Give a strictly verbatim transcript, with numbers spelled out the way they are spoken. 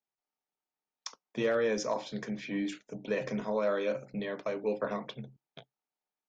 The area is often confused with the Blakenhall area of nearby Wolverhampton.